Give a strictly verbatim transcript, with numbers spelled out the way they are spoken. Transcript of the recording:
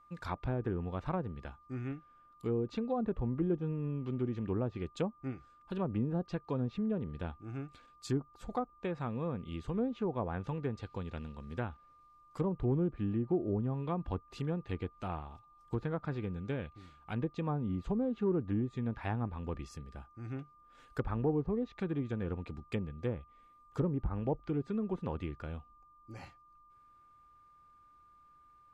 갚아야 될 의무가 사라집니다. 음흠. 그 친구한테 돈 빌려준 분들이 지금 놀라시겠죠? 음. 하지만 민사채권은 십 년입니다. 음흠. 즉 소각 대상은 이 소멸시효가 완성된 채권이라는 겁니다. 그럼 돈을 빌리고 오 년간 버티면 되겠다고 생각하시겠는데 음. 안 됐지만 이 소멸시효를 늘릴 수 있는 다양한 방법이 있습니다. 음흠. 그 방법을 소개시켜드리기 전에 여러분께 묻겠는데 그럼 이 방법들을 쓰는 곳은 어디일까요? 네.